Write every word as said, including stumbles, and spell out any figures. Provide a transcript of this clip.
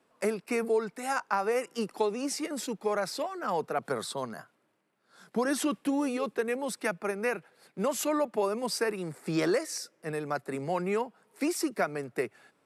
el que voltea a ver y codicia en su corazón a otra persona. Por eso tú y yo tenemos que aprender, no solo podemos ser infieles en el matrimonio físicamente,